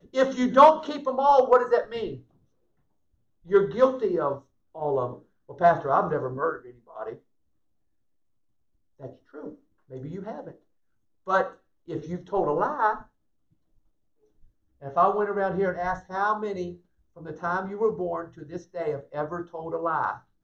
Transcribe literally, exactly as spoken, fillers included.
If you don't keep them all, what does that mean? You're guilty of all of them. Well, Pastor, I've never murdered anybody. That's true. Maybe you haven't. But if you've told a lie, if I went around here and asked how many from the time you were born to this day have ever told a lie,